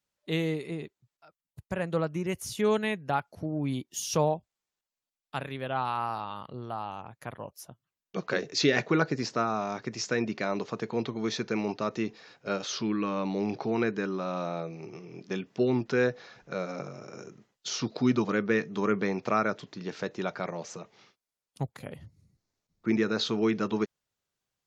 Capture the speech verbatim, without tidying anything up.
e, e prendo la direzione da cui so arriverà la carrozza. Ok, sì, è quella che ti sta, che ti sta indicando. Fate conto che voi siete montati eh, sul moncone del, del ponte eh, su cui dovrebbe, dovrebbe entrare a tutti gli effetti la carrozza. Ok. Quindi adesso voi da dove